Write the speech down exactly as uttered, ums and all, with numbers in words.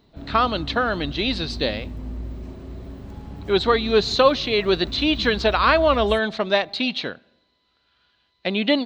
common term in Jesus' day. It was where you associated with a teacher and said, I want to learn from that teacher. And you didn't